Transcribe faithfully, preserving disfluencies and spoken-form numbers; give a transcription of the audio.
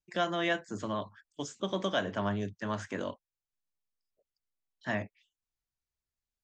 カのやつ、その、コストコとかでたまに売ってますけど、はい。